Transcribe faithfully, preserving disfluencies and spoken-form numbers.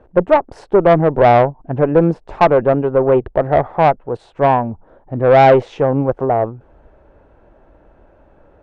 The drops stood on her brow, and her limbs tottered under the weight, but her heart was strong, and her eyes shone with love.